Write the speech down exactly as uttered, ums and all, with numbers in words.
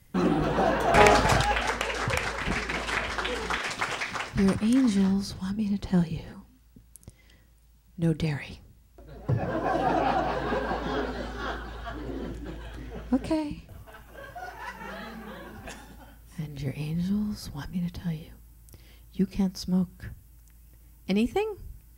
Your angels want me to tell you, no dairy. Okay. And your angels want me to tell you, you can't smoke anything